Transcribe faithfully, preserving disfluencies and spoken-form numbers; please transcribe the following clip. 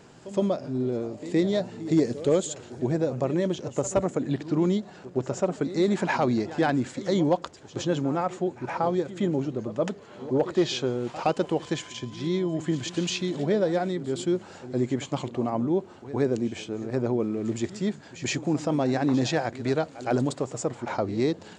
ثم الثانية هي التوش، وهذا برنامج التصرف الإلكتروني والتصرف الآلي في الحاويات، يعني في أي وقت باش نجموا نعرفوا الحاوية فين موجودة بالضبط ووقتاش تحطت ووقتاش باش تجي وفين باش تمشي. وهذا يعني بيسور اللي كي باش نخلطوا نعملوه، وهذا اللي باش هذا هو الأوبجيكتيف باش يكون ثم يعني نجاعة كبيرة على مستوى تصرف الحاويات